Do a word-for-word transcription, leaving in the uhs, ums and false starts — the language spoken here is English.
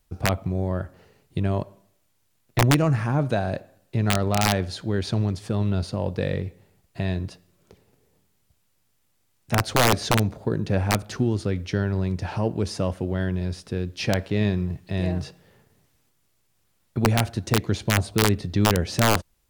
the puck more, you know, and we don't have that in our lives where someone's filmed us all day. And that's why it's so important to have tools like journaling to help with self-awareness, to check in, and yeah. we have to take responsibility to do it ourselves.